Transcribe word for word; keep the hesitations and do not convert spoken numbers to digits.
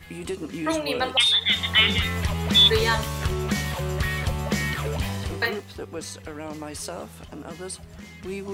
you didn't use พรุ่งนี้มันวันอาหารนะหรือยัง A group that was around myself and others, we would